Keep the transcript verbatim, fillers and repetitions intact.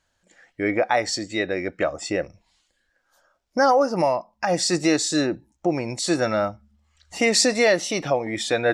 有一个爱世界的一个表现。那为什么爱世界是不明智的呢？其实世界的系统与神的